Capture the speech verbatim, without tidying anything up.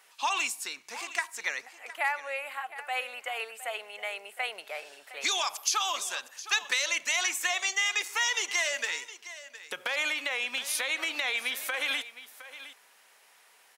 Holly's team, pick Holly's a category. Pick a category. Can we have the Bailey Daily Samey Namey Famey Gamey, please? You have chosen, you have chosen the Bailey Daily Samey Namey Famey Gamey. The Bailey Namey Samey Namey Famey.